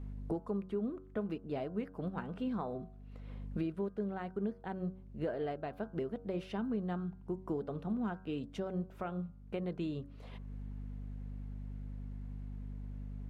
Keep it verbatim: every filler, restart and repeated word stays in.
của công chúng trong việc giải quyết khủng hoảng khí hậu. Vị vua tương lai của nước Anh gợi lại bài phát biểu cách đây sáu mươi năm của cựu Tổng thống Hoa Kỳ John Frank Kennedy.